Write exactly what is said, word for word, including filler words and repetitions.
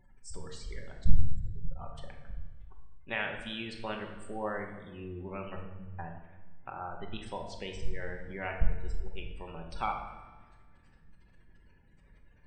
source here, like the object. Now, if you used Blender before, you remember that uh, the default space here, you're actually just looking from the top